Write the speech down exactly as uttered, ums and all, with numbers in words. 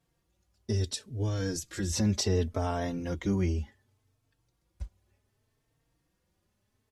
It was presented by Nogui.